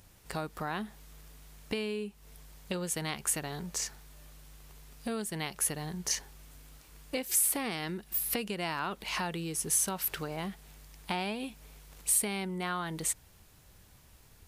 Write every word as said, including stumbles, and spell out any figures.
Copra. B. It was an accident. It was an accident. If Sam figured out how to use the software, A. Sam now understands